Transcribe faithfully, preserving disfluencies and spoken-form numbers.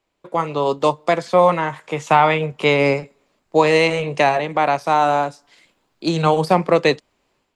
cuando dos personas que saben que pueden quedar embarazadas y no usan protección